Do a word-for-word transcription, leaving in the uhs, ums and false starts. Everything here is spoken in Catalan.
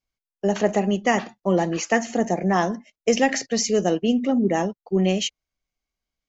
La fraternitat o l'amistat fraternal és l'expressió del vincle moral que uneix.